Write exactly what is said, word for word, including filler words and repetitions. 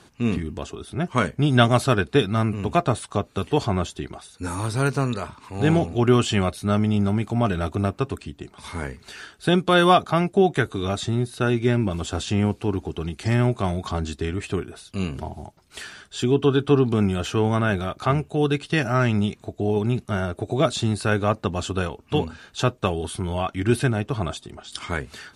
っていう場所ですね、うんはい、に流されてなんとか助かったと話しています、うん、流されたんだ。でもご両親は津波に飲み込まれ亡くなったと聞いています、はい、先輩は観光客が震災現場の写真を撮ることに嫌悪感を感じている一人です、うん、あ仕事で撮る分にはしょうがないが観光できて安易にここに、えー、ここが震災があった場所だよと、うん、シャッターを押すのは許せないと話していました、はい、